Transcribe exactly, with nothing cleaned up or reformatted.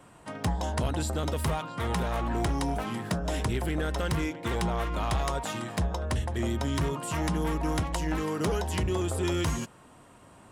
Understand the fact that I love you. Every night and day, girl, I got you. Baby, don't you know, don't you know, don't you know, say you